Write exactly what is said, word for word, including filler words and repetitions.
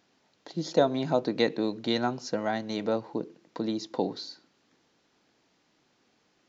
please tell me how to get to Geylang Serai Neighbourhood Police Post